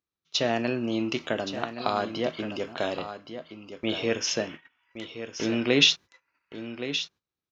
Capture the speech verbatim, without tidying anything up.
Channel നീന്തിക്കടന്ന ആദ്യ ഇന്ത്യക്കാരൻ Mihir Sen. English English